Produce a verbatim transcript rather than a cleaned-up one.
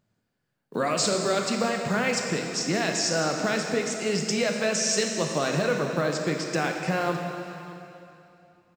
We're also brought to you by Prize Picks. Yes, uh, Prize Picks is D F S simplified. Head over to prize picks dot com.